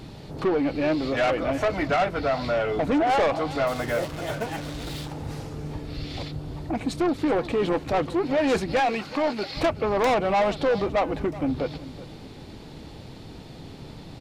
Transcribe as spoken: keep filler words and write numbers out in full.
Pulling at the end of the yeah, I've got a friendly diver down there. I think so. Tugs now and again. I can still feel occasional tugs. Look, there he is again. He's pulled the tip of the rod, and I was told that that would hook them, but